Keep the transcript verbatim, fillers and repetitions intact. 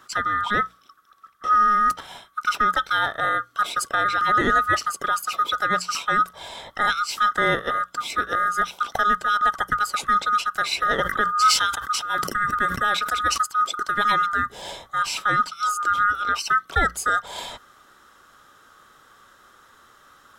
Przebliży. Mieliśmy takie e, pierwsze spojrzenie, no ile wiesz, teraz jesteśmy przy tego dzisiaj i święty tuż ze świętami, to jednak takiego coś męczymy się też dzisiaj, tak mi się mam takiego wygląda, że też wiesz, z tymi przygotowaniami do święt i z dużej ilością pracy.